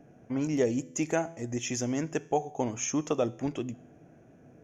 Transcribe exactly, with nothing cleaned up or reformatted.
La famiglia ittica è decisamente poco conosciuta dal punto di